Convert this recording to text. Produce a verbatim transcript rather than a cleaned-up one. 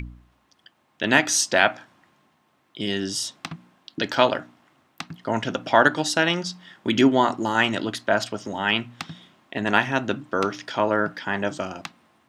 The next step is the color. Going to the particle settings, we do want line. It looks best with line. And then I had the birth color kind of a